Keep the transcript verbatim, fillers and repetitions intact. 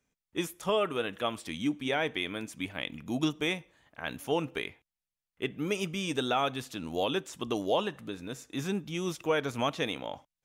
is third when it comes to U P I payments behind Google Pay and PhonePe. It may be the largest in wallets, but the wallet business isn't used quite as much anymore.